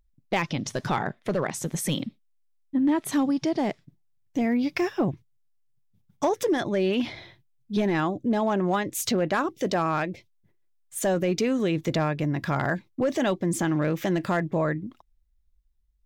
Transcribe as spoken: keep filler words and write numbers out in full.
back into the car for the rest of the scene. And that's how we did it. There you go. Ultimately, you know, no one wants to adopt the dog, so they do leave the dog in the car with an open sunroof and the cardboard